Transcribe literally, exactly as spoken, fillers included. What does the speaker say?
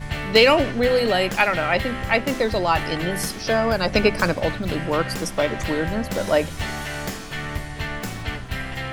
They don't really like, I don't know, I think I think there's a lot in this show, and I think it kind of ultimately works despite its weirdness, but like,